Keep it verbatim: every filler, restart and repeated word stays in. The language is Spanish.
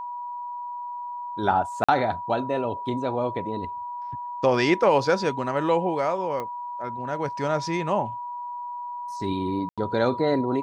La saga, ¿cuál de los quince juegos que tiene? Todito, o sea, si alguna vez lo he jugado, alguna cuestión así, no. Sí, yo creo que el único